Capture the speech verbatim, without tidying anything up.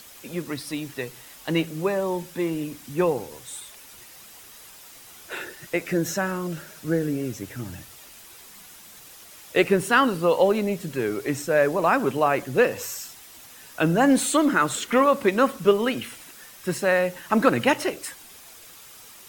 You've received it, and it will be yours. It can sound really easy, can't it? It can sound as though all you need to do is say, well, I would like this, and then somehow screw up enough belief to say, I'm going to get it.